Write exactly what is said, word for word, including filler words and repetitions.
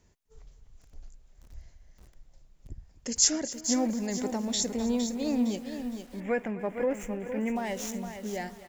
Ты черт ебаный, потому что ты не в вине в этом вопросе, не понимаешь нихуя.